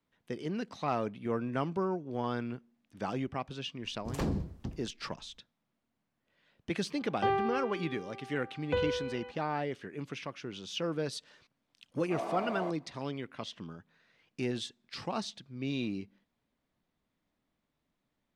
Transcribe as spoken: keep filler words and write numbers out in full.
that in the cloud, your number one value proposition you're selling is trust. Because think about it, no matter what you do, like if you're a communications A P I, if your infrastructure is a service, what you're fundamentally telling your customer is trust me